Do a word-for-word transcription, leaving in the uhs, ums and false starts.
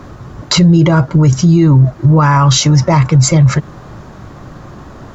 to meet up with you while she was back in San Francisco.